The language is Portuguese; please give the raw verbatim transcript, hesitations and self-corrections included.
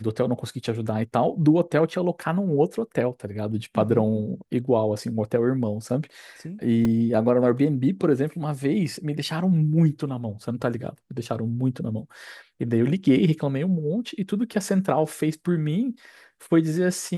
do hotel não conseguir te ajudar e tal, do hotel te alocar num outro hotel, tá ligado? De padrão uhum. igual, assim, um hotel irmão, sabe? Sim. E agora no Airbnb, por exemplo, uma vez me deixaram muito na mão, você não tá ligado? Me deixaram muito na mão. E daí eu liguei, reclamei um monte, e tudo que a central fez por mim foi dizer assim,